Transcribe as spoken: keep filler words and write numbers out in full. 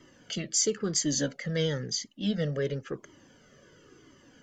Cute sequences of commands, even waiting for